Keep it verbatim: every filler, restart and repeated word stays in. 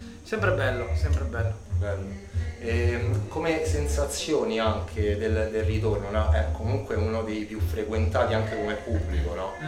Sempre bello, sempre bello. bello. E come sensazioni anche del, del ritorno, no? È comunque uno dei più frequentati anche come pubblico, no?